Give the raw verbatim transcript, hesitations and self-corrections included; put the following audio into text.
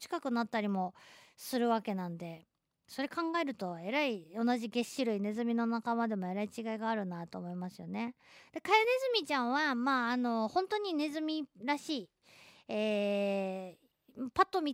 近くなったりもするわけなんで、それ考えるとえらい同じげっ歯類ネズミの仲間でもえらい違いがあるなと思いますよね。でカヤネズミちゃんはまああの本当にネズミらしい、えー、パッと見